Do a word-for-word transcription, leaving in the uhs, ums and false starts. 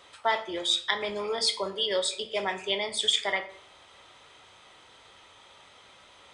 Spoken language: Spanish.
patios, a menudo escondidos y que mantienen sus características